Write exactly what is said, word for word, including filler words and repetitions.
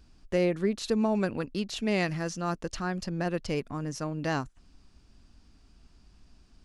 They had reached a moment when each man has not the time to meditate on his own death.